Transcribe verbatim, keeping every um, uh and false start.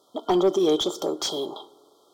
under the age of thirteen.